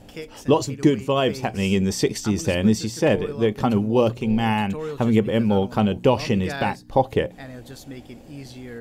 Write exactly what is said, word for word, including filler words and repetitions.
Lots of good vibes happening in the sixties there, and as you said, the kind of working man having a bit more kind of dosh in his back pocket. And it'll just make it easier